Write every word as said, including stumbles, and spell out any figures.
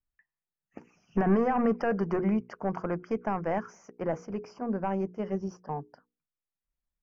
La meilleure méthode de lutte contre le piétin verse est la sélection de variétés résistantes.